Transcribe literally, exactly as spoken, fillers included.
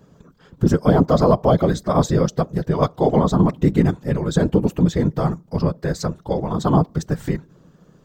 Pysy ajan tasalla paikallisista asioista ja tilaa Kouvolan Sanomat diginä edulliseen tutustumishintaan osoitteessa kouvolansanomat piste fi.